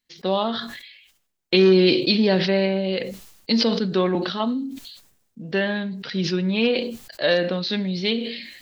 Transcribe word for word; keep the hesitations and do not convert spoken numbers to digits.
histoire et il y avait une sorte d'hologramme d'un prisonnier euh, dans ce musée